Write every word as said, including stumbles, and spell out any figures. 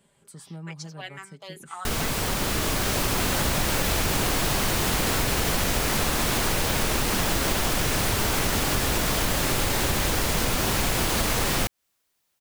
co jsme mohli ve dvaceti už.